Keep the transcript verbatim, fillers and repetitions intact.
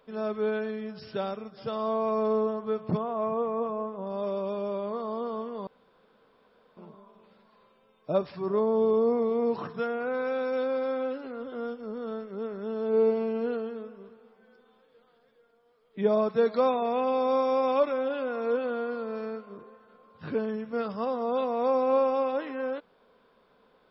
لبه سر تا به پا افروخته یادگار خیمه های